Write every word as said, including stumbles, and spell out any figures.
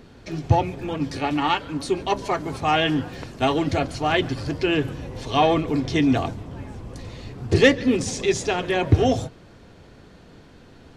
Bomben und Granaten zum Opfer gefallen, darunter zwei Drittel Frauen und Kinder. Drittens ist da der Bruch